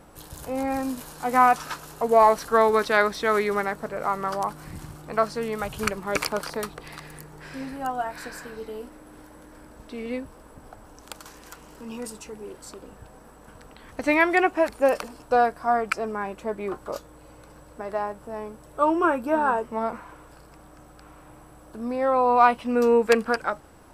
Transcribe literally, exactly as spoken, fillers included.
And I got a wall scroll, which I will show you when I put it on my wall. And I'll show you my Kingdom Hearts posters. Here's the All Access D V D. Do you do? And here's a tribute C D. I think I'm gonna put the the cards in my tribute book. My dad thing. Oh my god. Um, what? The mural I can move and put up